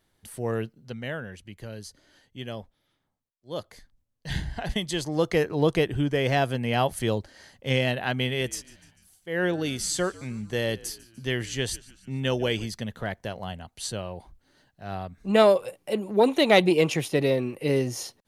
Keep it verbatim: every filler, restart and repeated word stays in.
for the Mariners because, you know, look, I mean, just look at look at who they have in the outfield, and I mean, it's fairly certain that there's just no way he's going to crack that lineup. So, um, no, and one thing I'd be interested in is